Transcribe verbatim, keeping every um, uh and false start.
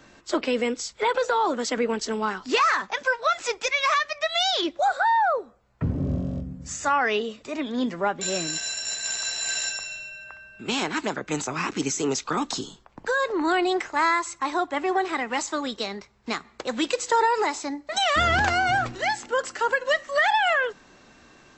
It's okay, Vince. It happens to all of us every once in a while. Yeah, and for once it didn't happen to me! Woohoo! Sorry, didn't mean to rub it in. Man, I've never been so happy to see Miss Grokey. Good morning, class. I hope everyone had a restful weekend. Now, if we could start our lesson... Yeah! This book's covered with letters!